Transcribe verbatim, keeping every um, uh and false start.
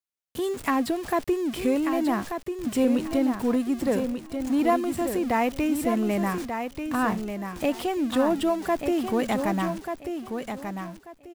ᱤᱧ ᱟᱸᱡᱚᱢ ᱠᱟᱛᱤᱧ ᱜᱷᱟᱹᱞ ᱞᱮᱱᱟ ᱡᱮ ᱢᱤᱫᱴᱮᱱ ᱠᱩᱲᱤ ᱜᱤᱫᱽᱨᱟᱹ ᱱᱤᱨᱟᱢᱤᱥᱟᱥᱤ ᱰᱟᱭᱮᱴᱮᱭ ᱥᱮᱱ ᱞᱮᱱᱟ ᱟᱨ ᱮᱠᱷᱮᱱ ᱡᱚ ᱡᱚᱢ ᱠᱟᱛᱮᱭ ᱜᱚᱡ ᱟᱠᱟᱱᱟ।